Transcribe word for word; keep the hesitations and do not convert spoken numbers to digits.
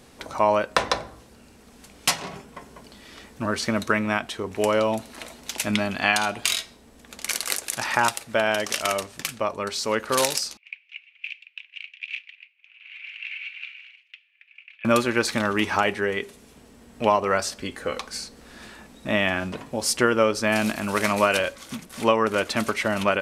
to call it. And we're just going to bring that to a boil and then add a half bag of Butler soy curls. And those are just going to rehydrate while the recipe cooks. And we'll stir those in, and we're going to let it lower the temperature and let it